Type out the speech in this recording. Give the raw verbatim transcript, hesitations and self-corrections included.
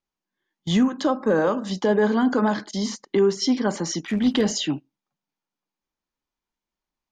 Hugh Topper vit à Berlin comme artiste et aussi grâce à ses publications.